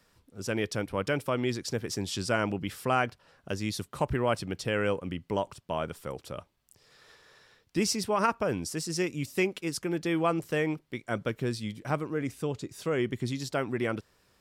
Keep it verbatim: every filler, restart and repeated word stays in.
as any attempt to identify music snippets in Shazam will be flagged as use of copyrighted material and be blocked by the filter. This is what happens. This is it. You think it's going to do one thing because you haven't really thought it through, because you just don't really understand.